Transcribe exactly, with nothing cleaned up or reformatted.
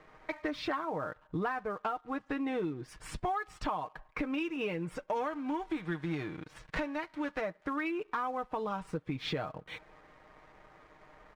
Take the shower, lather up with the news, sports talk, comedians, or movie reviews. Connect with that three-hour philosophy show.